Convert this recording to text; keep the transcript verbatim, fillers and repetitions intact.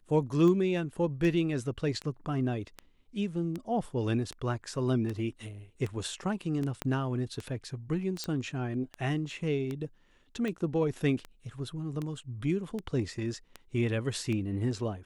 For gloomy and forbidding as the place looked by night, even awful in its black solemnity, it was striking enough now in its effects of brilliant sunshine and shade to make the boy think it was one of the most beautiful places he had ever seen in his life.